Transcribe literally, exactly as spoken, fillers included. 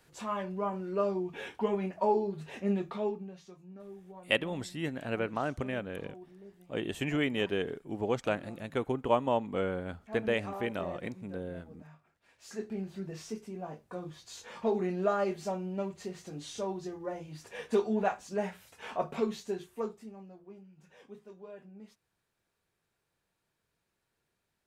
Time run low, growing old in the coldness of no one. Ja, det må man sige. Han, han har været meget imponerende. Og jeg synes jo egentlig, at uh, Uwe Rösler, han, han kan jo kun drømme om uh, den dag, han finder enten uh, slipping through the city like ghosts, holding lives unnoticed and souls erased, till all that's left are posters floating on the wind with the word mist.